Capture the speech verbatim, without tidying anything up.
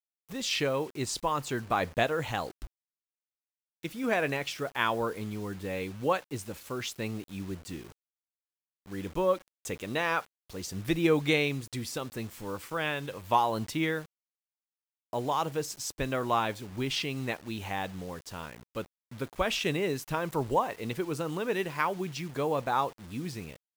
This show is sponsored by BetterHelp. If you had an extra hour in your day, what is the first thing that you would do? Read a book, take a nap, play some video games, do something for a friend, volunteer. A lot of us spend our lives wishing that we had more time. But the question is, time for what? And if it was unlimited, how would you go about using it?